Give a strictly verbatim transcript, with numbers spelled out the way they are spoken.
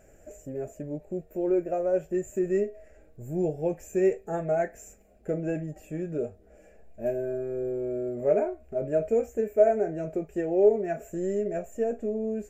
Merci, merci beaucoup pour le gravage des C D. Vous roxez un max, comme d'habitude. Euh, voilà, à bientôt Stéphane, à bientôt Pierrot. Merci, merci à tous.